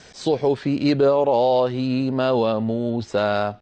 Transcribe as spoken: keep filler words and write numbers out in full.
صحف إبراهيم وموسى